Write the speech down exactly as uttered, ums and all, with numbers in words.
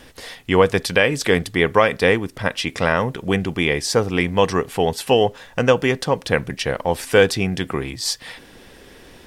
Your weather today is going to be a bright day with patchy cloud, wind will be a southerly moderate force four, and there'll be a top temperature of thirteen degrees.